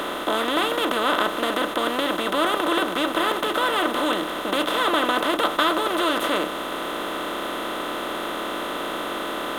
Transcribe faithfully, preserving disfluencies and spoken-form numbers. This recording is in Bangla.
অনলাইনে দেওয়া আপনাদের পণ্যের বিবরণগুলো বিভ্রান্তিকর আর ভুল দেখে আমার মাথায় তো আগুন জ্বলছে।